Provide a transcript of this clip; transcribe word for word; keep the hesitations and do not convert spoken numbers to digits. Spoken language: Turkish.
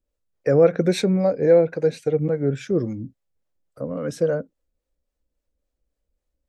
Ev arkadaşımla, ev arkadaşlarımla görüşüyorum. Ama mesela